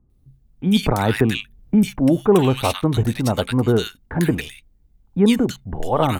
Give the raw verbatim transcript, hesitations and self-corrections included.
ഈ പ്രായത്തിൽ ഈ പൂക്കളുള്ള ഷർട്ടും ധരിച്ച് നടക്കുന്നത് കണ്ടില്ലേ? എന്ത് ബോറാണ്.